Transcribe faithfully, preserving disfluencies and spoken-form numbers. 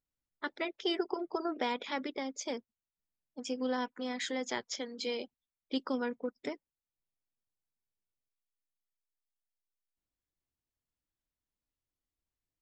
আপনার কি এরকম কোনো ব্যাড হ্যাবিট আছে যেগুলো আপনি আসলে চাচ্ছেন যে রিকভার করতে?